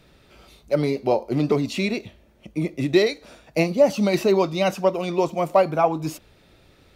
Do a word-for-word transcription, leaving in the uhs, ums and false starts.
I mean, well, even though he cheated, you, you dig? And yes, you may say, well, Deontay Wilder only lost one fight, but I would just